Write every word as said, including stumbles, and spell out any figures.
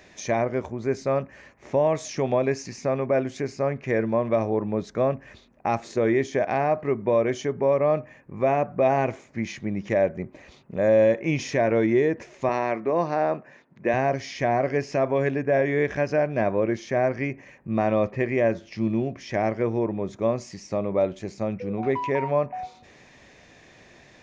شرق خوزستان، فارس، شمال سیستان و بلوچستان، کرمان و هرمزگان افزایش ابر، بارش باران و برف پیش بینی کردیم. این شرایط فردا هم در شرق سواحل دریای خزر، نوار شرقی، مناطقی از جنوب، شرق هرمزگان، سیستان و بلوچستان، جنوب کرمان